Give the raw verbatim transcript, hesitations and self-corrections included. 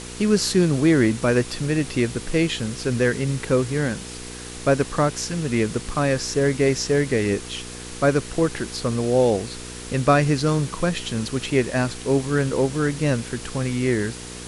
He was soon wearied by the timidity of the patients and their incoherence, by the proximity of the pious Sergei Sergeyitch, by the portraits on the walls, and by his own questions which he had asked over and over again for twenty years.